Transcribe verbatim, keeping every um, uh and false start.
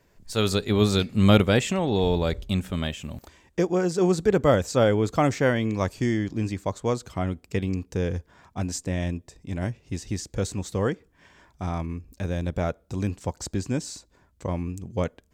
So was it, it was it motivational or like informational? It was it was a bit of both. So it was kind of sharing like who Lindsay Fox was, kind of getting to understand, you know, his his personal story, um, and then about the Lin Fox business from what